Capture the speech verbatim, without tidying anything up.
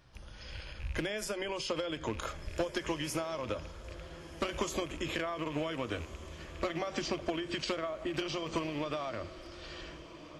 Kneza Miloša Velikog, poteklog iz naroda, prkosnog i hrabrog vojvode, pragmatičnog političara i državotvornog vladara,